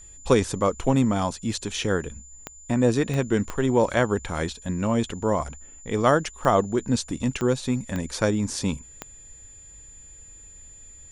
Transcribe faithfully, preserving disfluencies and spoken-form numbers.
place about twenty miles east of Sheridan, and as it had been pretty well advertised and noised abroad, a large crowd witnessed the interesting and exciting scene.